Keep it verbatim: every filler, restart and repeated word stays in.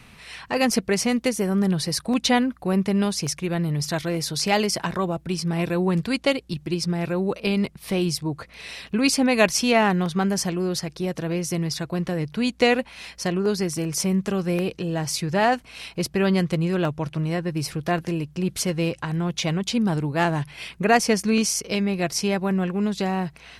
Háganse presentes de dónde nos escuchan, cuéntenos y escriban en nuestras redes sociales, arroba PrismaRU en Twitter y PrismaRU en Facebook. Luis M. García nos manda saludos aquí a través de nuestra cuenta de Twitter, saludos desde el centro de la ciudad. Espero hayan tenido la oportunidad de disfrutar del eclipse de anoche, anoche y madrugada. Gracias, Luis M. García. Bueno, algunos ya